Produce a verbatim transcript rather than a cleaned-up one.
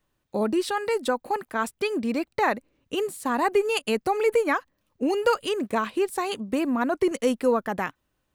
Audition ᱨᱮ ᱡᱚᱠᱷᱚᱱ casting director ᱤᱧ ᱥᱟᱨᱟᱫᱤᱱᱮ ᱮᱛᱚᱢ ᱞᱤᱫᱤᱧᱟ ᱩᱱᱫᱚ ᱤᱧ ᱜᱟᱹᱦᱤᱨ ᱥᱟᱹᱦᱤᱡ ᱵᱮᱼᱢᱟᱱᱚᱛ ᱤᱧ ᱟᱹᱭᱠᱟᱹᱣ ᱟᱠᱟᱫᱟ ᱾